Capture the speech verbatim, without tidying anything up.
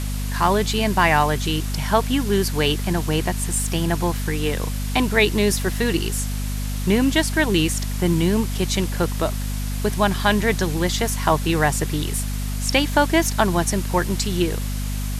ecology and biology to help you lose weight in a way that's sustainable for you. And great news for foodies. Noom just released the Noom Kitchen Cookbook with one hundred delicious, healthy recipes. Stay focused on what's important to you